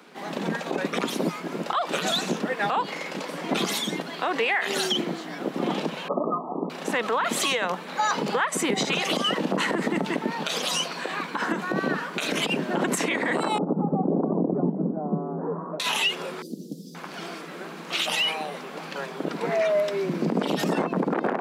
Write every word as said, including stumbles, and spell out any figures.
Oh! Oh! Oh dear. Say bless you. Bless you, sheep. Oh dear.